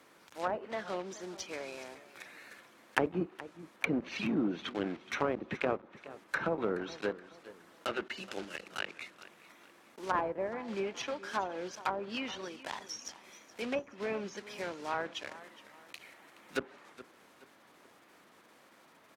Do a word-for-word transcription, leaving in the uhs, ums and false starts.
Brighten a home's interior. I get, I get confused when trying to pick out colors that other people might like. Lighter and neutral colors are usually best. They make rooms appear larger. The, the